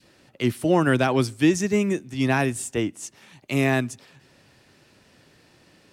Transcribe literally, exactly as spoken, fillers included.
a foreigner that was visiting the United States. And